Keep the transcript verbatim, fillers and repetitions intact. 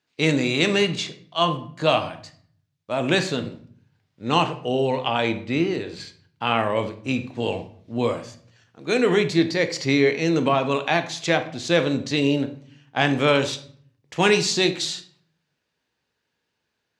in the image of God. But listen, not all ideas are of equal worth. I'm going to read you a text here in the Bible, Acts chapter seventeen and verse twenty-six